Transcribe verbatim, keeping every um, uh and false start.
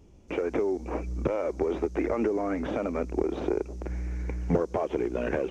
I told Bob was that the underlying sentiment was uh, more positive than it has